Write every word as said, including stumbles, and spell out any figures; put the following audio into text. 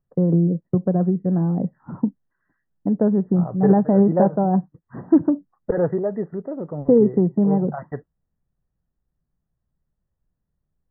él es súper aficionado a eso. Entonces sí, Ah, me pero, las he pero sí visto las, todas. pero sí las disfrutas o como Sí, que, sí, sí me o, gusta. a que